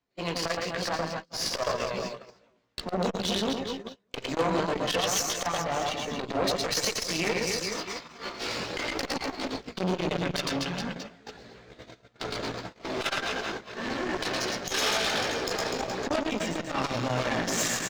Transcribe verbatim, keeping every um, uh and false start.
inside the story. Would you, if your mother just found out you've been divorced for six years, would you never told her? What is it about mothers?